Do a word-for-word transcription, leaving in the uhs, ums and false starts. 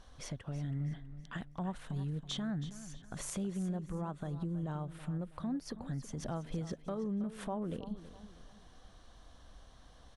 Citoyenne, I offer you a chance of saving the brother you love from the consequences of his own folly.